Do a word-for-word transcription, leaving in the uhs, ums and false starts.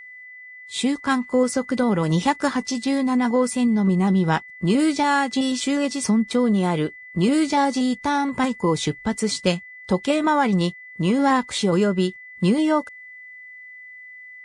州間高速道路にひゃくはちじゅうななごうせんの南はニュージャージー州エジソン町にあるニュージャージーターンパイクを出発して時計回りにニューアーク市及びニューヨーク